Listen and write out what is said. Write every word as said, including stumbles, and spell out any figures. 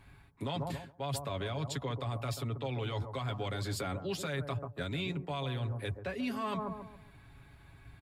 No, vastaavia otsikoitahan tässä nyt ollut jo kahden vuoden sisään useita ja niin paljon, että ihan